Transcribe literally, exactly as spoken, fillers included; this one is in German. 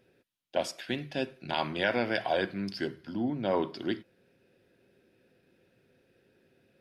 Das Quintett nahm mehrere Alben für Blue Note Records